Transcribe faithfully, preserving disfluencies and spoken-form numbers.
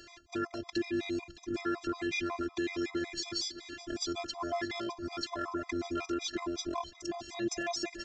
They're updating their information on a daily basis, and so that's where I go, and that's where I recommend others go as well. Fantastic.